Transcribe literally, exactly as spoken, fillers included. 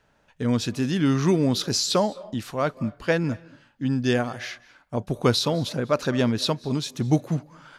Et on s'était dit, le jour où on serait cent, il faudra qu'on prenne une D R H. Alors pourquoi cent? On ne savait pas très bien, mais cent pour nous, c'était beaucoup.